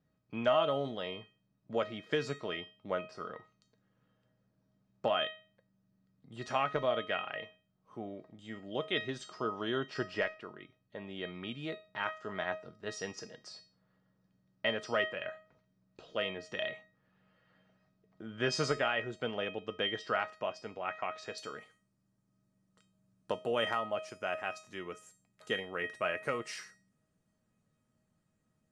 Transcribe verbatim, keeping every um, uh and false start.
not only what he physically went through, but you talk about a guy who, you look at his career trajectory in the immediate aftermath of this incident, and it's right there, plain as day. This is a guy who's been labeled the biggest draft bust in Blackhawks history. But boy, how much of that has to do with getting raped by a coach.